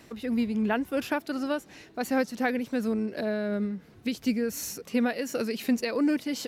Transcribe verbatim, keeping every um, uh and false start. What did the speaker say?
Ob ich irgendwie wegen Landwirtschaft oder sowas, was ja heutzutage nicht mehr so ein ähm, wichtiges Thema ist. Also ich finde es eher unnötig.